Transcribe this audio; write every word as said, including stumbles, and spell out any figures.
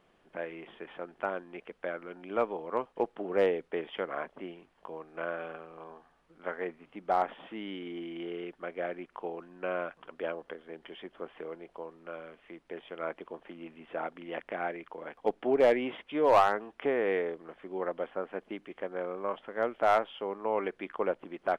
dai sessanta anni che perdono il lavoro, oppure pensionati con uh, redditi bassi e magari con, uh, abbiamo per esempio situazioni con uh, pensionati con figli disabili a carico, eh. oppure a rischio anche, una figura abbastanza tipica nella nostra realtà, sono le piccole attività